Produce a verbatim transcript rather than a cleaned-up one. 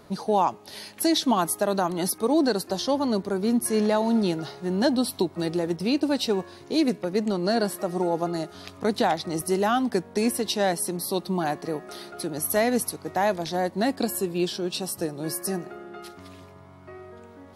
Міхуа. Цей шмат стародавньої споруди розташований у провінції Ляонін. Він недоступний для відвідувачів і, відповідно, не реставрований. Протяжність ділянки – тисяча сімсот метрів. Цю місцевість у Китаї вважають найкрасивішою частиною стіни.